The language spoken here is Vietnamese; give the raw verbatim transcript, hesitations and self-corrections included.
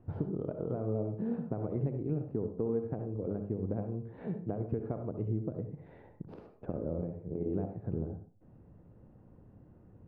là là là bạn ấy là nghĩ là kiểu tôi đang gọi là kiểu đang đang chơi khăm bạn ý vậy. Trời ơi, nghĩ lại thật là